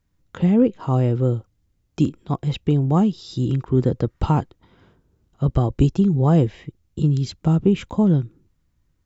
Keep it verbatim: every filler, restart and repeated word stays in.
Cleric, however, did not explain why he included the part about beating wife in his published column.